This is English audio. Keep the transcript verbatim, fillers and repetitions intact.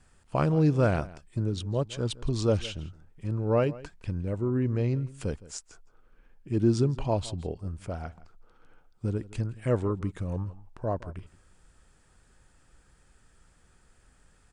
Finally that, inasmuch as possession in right can never remain fixed, it is impossible, in fact, that it can ever become property.